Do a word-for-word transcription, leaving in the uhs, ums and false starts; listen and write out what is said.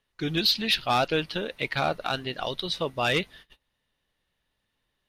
Genüsslich radelte Eckhart an den Autos vorbei.